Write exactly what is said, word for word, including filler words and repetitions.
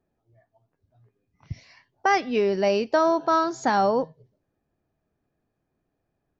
不如你都幫手